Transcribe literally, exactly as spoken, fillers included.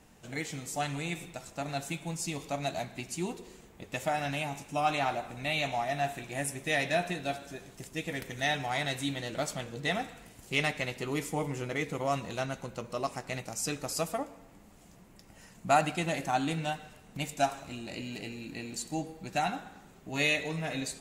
جنريشن ساين ويف اخترنا الفريكونسي واخترنا الامبليتيود. اتفقنا ان هي هتطلع لي على بنايه معينه في الجهاز بتاعي ده. تقدر تفتكر البنايه المعينه دي من الرسمه اللي قدامك. هنا كانت الويف فورم جنريتور واحد اللي انا كنت مطلعها كانت على السلكه الصفراء. بعد كده اتعلمنا نفتح ال ال ال السكوب بتاعنا وقلنا السكوب